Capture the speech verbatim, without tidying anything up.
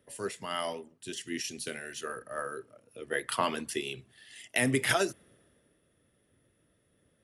First mile distribution centers are, are a very common theme. And because